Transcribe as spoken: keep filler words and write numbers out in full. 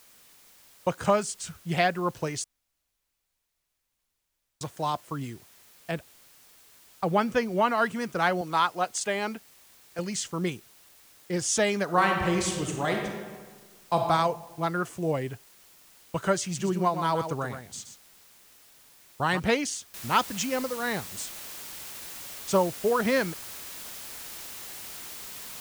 because t- you had to replace a flop for you. And uh, one thing, one argument that I will not let stand, at least for me, is saying that Ryan Pace was right about Leonard Floyd because he's, he's doing, doing well, well now with the Rams. Rams. Ryan Pace, not the G M of the Rams. So for him,